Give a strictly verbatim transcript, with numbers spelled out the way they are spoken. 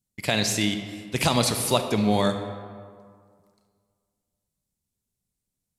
You kind of see the comments reflect them more.